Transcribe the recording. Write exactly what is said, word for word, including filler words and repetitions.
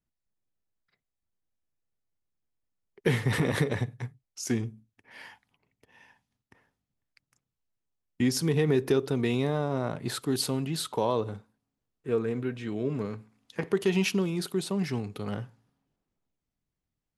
Sim. Isso me remeteu também à excursão de escola. Eu lembro de uma. É porque a gente não ia em excursão junto, né?